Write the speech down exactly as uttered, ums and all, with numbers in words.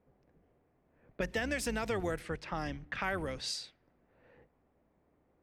But then there's another word for time, kairos.